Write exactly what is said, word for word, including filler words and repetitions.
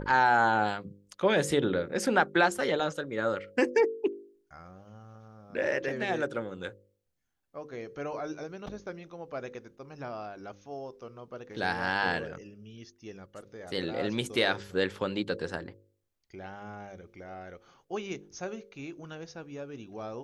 a... ¿Cómo decirlo? Es una plaza y al lado está el mirador. Ah, No, no es nada del chévere. otro mundo. Ok, pero al, al menos es también como para que te tomes la, la foto, ¿no? Para que se vea todo Claro. el Misty en la parte de Sí, el, el atrás y Misty todo af- eso. del fondito te sale. Claro, claro. Oye, ¿sabes qué? Una vez había averiguado